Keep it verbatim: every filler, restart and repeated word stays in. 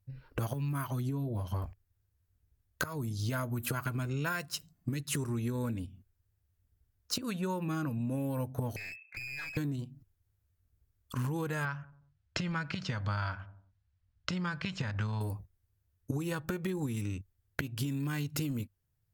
dok omako yo woko ka oyabo cwake malac me cuto yo-ni. Ci yo man omoro kok ni Rwoda tima kica ba, tima kica do, wiya pe biwil pi gin ma itimi.